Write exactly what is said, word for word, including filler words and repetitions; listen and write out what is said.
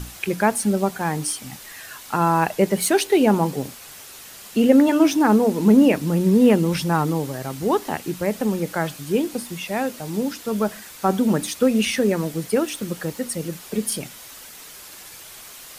откликаться на вакансии. А это все, что я могу? Или мне нужна новая, мне, мне нужна новая работа, и поэтому я каждый день посвящаю тому, чтобы подумать, что еще я могу сделать, чтобы к этой цели прийти.